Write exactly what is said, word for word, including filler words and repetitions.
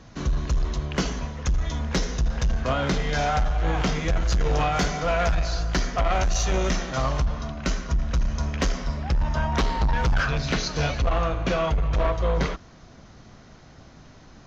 By the apple, the empty wine glass, I should know. As you step on, don't walk away.